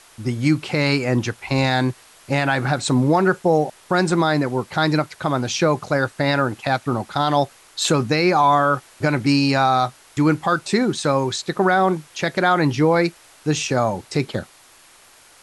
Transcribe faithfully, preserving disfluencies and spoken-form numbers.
the U K and Japan. And I have some wonderful friends of mine that were kind enough to come on the show, Claire Fanner and Catherine O'Connell. So they are going to be uh, doing part two. So stick around, check it out, enjoy the show. Take care.